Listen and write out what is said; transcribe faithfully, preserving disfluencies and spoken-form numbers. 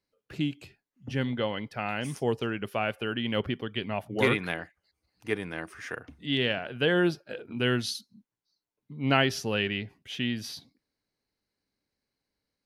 peak gym going time, four thirty to five thirty. You know, people are getting off work. Getting there. Getting there for sure. Yeah. There's, there's nice lady. She's